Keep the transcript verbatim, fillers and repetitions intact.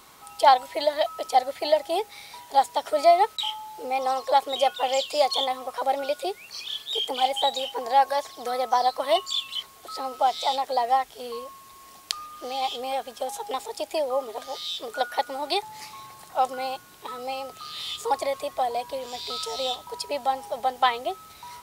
चार गो फिर चार गो फिर लड़की रास्ता खुल जाएगा। मैं नौ क्लास में जब पढ़ रही थी, अचानक हमको खबर मिली थी कि तुम्हारी शादी पंद्रह अगस्त दो हज़ार बारह को है। उस हमको अचानक लगा कि मैं मैं अभी जो सपना सोची थी वो मेरा मतलब ख़त्म हो गया। अब मैं हमें सोच रही थी पहले कि मैं टीचर या कुछ भी बन बन पाएंगे,